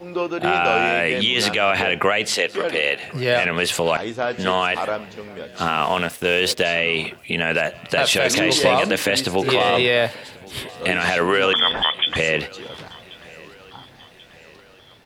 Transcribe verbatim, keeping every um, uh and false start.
Uh, years ago, I had a great set prepared, yeah. and it was for like night uh, on a Thursday. You know that that, that showcase thing at the festival club, yeah, yeah. And I had a really prepared.